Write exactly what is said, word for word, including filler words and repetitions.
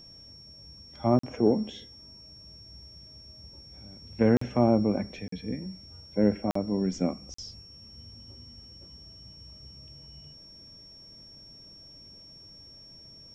hard thought, uh, verifiable activity, verifiable results.